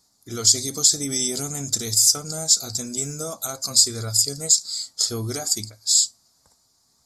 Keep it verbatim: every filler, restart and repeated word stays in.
Los equipos se dividieron en tres zonas atendiendo a consideraciones geográficas.